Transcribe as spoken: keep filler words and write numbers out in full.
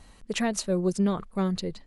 The transfer was not granted.